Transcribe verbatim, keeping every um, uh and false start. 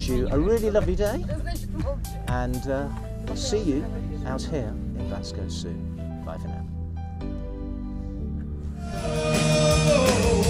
You a really lovely day, and uh, I'll see you out here in Glasgow soon. Bye for now.